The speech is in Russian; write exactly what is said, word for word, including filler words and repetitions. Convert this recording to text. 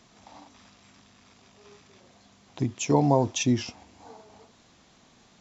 ты че молчишь